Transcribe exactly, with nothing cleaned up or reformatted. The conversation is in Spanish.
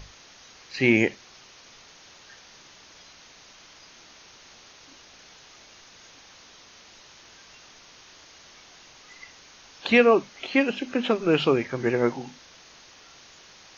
Sí, quiero, quiero, estoy pensando eso de cambiar en algún